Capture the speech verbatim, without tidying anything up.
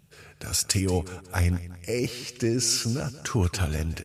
dass Theo ein echtes Naturtalent